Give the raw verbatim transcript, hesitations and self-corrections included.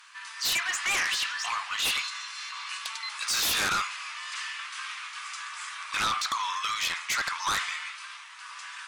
She was there. She was there. Or was she? It's a shadow. An optical illusion, trick of light, maybe.